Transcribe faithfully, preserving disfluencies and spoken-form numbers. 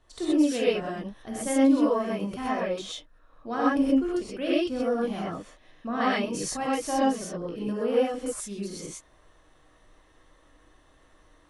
to Miss Raven and send you over in the carriage. One can put a great deal on health. Mine is quite serviceable in the way of excuses.